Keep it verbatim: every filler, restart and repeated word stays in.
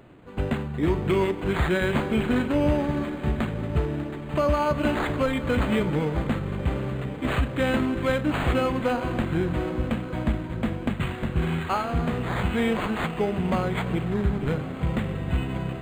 Eu dou-te gestos de dor, palavras feitas de amor, e se canto é de saudade, às vezes com mais ternura.